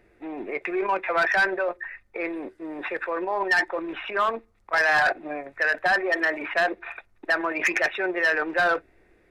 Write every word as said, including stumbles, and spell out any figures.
estuvimos trabajando en, se formó una comisión para tratar de analizar la modificación del alumbrado